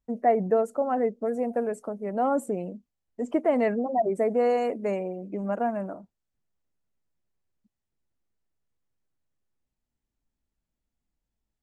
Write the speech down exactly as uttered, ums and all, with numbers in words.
treinta y dos coma seis por ciento lo escogió. No, sí. Es que tener una nariz ahí de, de, de un marrano, no.